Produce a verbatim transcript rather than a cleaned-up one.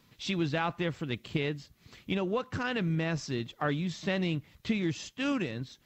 She was out there for the kids. You know, what kind of message are you sending to your students